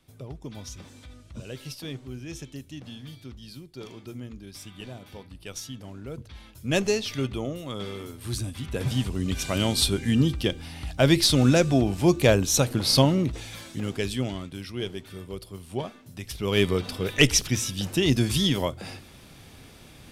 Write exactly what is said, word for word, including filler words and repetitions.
Par où commencer ? La question est posée cet été du huit au dix août au domaine de Séguéla à Porte du Quercy dans le Lot. Nadège Ledon euh, vous invite à vivre une expérience unique avec son labo vocal Circle Song. Une occasion hein, de jouer avec votre voix, d'explorer votre expressivité et de vivre